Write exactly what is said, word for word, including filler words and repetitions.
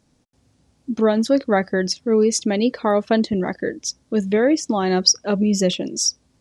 Brunswick Records released many Carl Fenton records, with various line-ups of musicians.